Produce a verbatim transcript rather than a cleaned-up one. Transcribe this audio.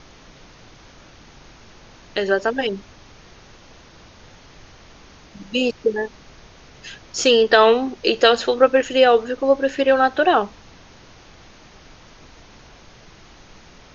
Exatamente. Vício, né? Sim, então, então se for pra preferir, é óbvio que eu vou preferir o natural.